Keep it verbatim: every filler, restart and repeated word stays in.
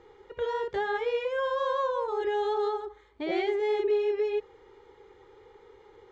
Plata y oro es de mi vida.